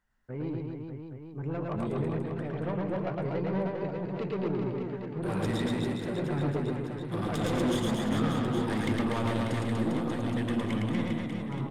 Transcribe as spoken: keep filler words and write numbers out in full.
मतलब